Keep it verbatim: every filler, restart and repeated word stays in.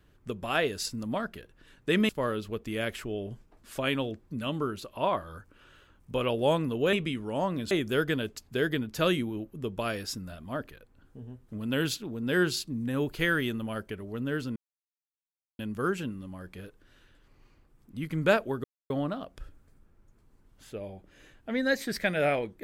the bias in the market. They may, as far as what the actual final numbers are, but along the way be wrong and say they're gonna they're gonna tell you the bias in that market. Mm-hmm. When there's when there's no carry in the market, or when there's an inversion in the market, you can bet we're going up. So, I mean, that's just kind of how